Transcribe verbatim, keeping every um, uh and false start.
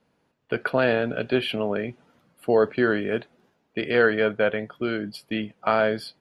The clan additionally, for a period, the area that includes the Eyes